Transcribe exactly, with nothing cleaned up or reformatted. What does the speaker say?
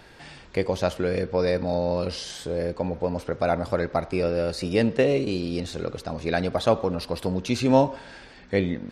qué cosas podemos, eh, cómo podemos preparar mejor el partido siguiente, y eso es lo que estamos. Y el año pasado pues nos costó muchísimo. El,